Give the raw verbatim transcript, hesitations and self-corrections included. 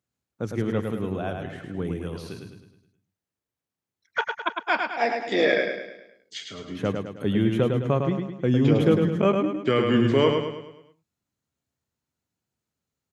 Let's, Let's give it up for the lavish Wade Wilson. I can't. Chubby. Chub, are you a chubby puppy? Are you a chubby puppy? Chubby puppy.